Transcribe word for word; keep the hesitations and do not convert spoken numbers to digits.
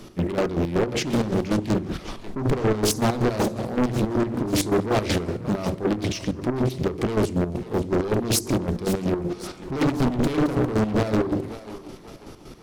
i gradovi i općine, međutim, upravo je snaga onih ljudi koji se odvaže na politički put da preuzmu odgovornosti na temelju legitimiteta koji im daju